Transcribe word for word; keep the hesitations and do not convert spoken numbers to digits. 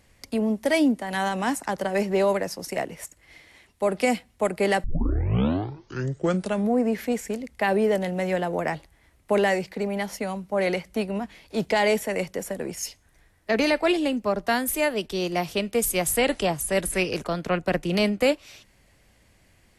y un treinta por ciento nada más a través de obras sociales. ¿Por qué? Porque la encuentra muy difícil cabida en el medio laboral, por la discriminación, por el estigma, y carece de este servicio. Gabriela, ¿cuál es la importancia de que la gente se acerque a hacerse el control pertinente?